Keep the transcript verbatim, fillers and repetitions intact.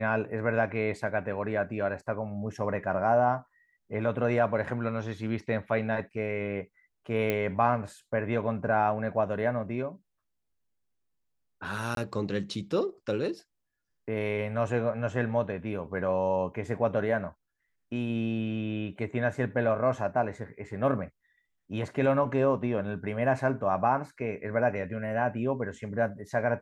Al final, es verdad que esa categoría, tío, ahora está como muy sobrecargada. El otro día, por ejemplo, no sé si viste en Fight Night que, que Barnes perdió contra un ecuatoriano, tío. Ah, ¿contra el Chito, tal vez? Eh, no sé, no sé el mote, tío, pero que es ecuatoriano. Y que tiene así el pelo rosa, tal, es, es enorme. Y es que lo noqueó, tío, en el primer asalto a Barnes, que es verdad que ya tiene una edad, tío, pero siempre se ha